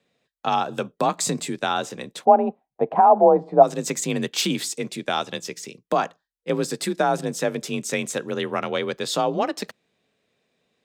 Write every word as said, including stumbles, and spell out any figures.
uh, the Bucks in two thousand twenty, the Cowboys in two thousand sixteen, and the Chiefs in two thousand sixteen. But it was the two thousand seventeen Saints that really run away with this. So I wanted to